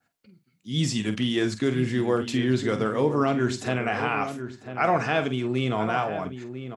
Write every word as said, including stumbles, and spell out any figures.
easy to be as good as you were two years ago. Their over-under is ten and a half. I don't have any lean on that one.